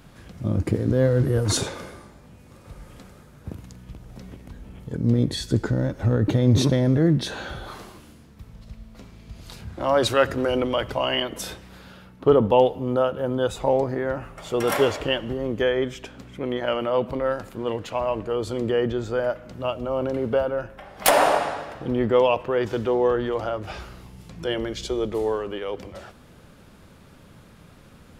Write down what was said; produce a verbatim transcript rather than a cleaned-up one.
Okay, there it is. It meets the current hurricane standards. I always recommend to my clients, put a bolt and nut in this hole here so that this can't be engaged. When you have an opener, if a little child goes and engages that, not knowing any better, when you go operate the door, you'll have damage to the door or the opener.